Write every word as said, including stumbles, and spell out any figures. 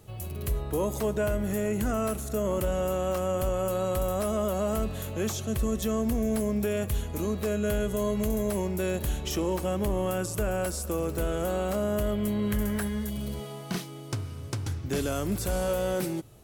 با خودم هی حرف دارم، عشق تو جا مونده رو دل وامونده، شوقمو از دست دادم. دلم تن